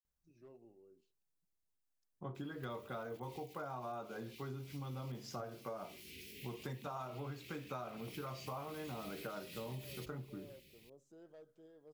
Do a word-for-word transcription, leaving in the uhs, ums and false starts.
de jogo hoje. Oh, que legal, cara. Eu vou acompanhar lá, daí depois eu te mandar mensagem para... Vou tentar, vou respeitar, não vou tirar sarro nem nada, cara. Então, fica tranquilo. Você vai ter,